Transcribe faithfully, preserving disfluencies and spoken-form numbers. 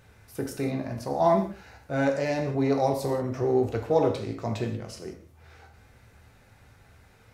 sixteen, and so on. Uh, and we also improve the quality continuously.